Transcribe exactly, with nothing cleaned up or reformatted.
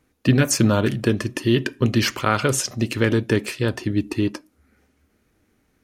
Die nationale Identität und die Sprache sind die Quelle der Kreativität.